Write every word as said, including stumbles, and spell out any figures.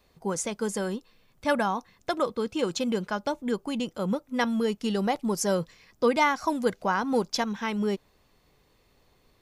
của xe cơ giới. Theo đó, tốc độ tối thiểu trên đường cao tốc được quy định ở mức năm mươi ki lô mét một giờ, tối đa không vượt quá một trăm hai mươi